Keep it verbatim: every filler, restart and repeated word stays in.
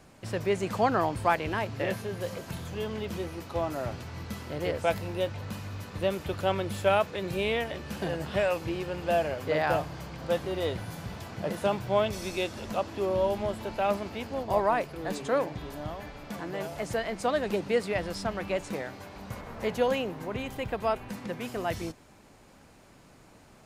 It's a busy corner on Friday night there. This is an extremely busy corner. It is. If I can get them to come and shop in here, and it'll be even better. Yeah. But, uh, but it is. At some point, we get up to almost a thousand people. All right, that's true. You know? And then it's, a, it's only going to get busier as the summer gets here. Hey, Jolene, what do you think about the beacon light being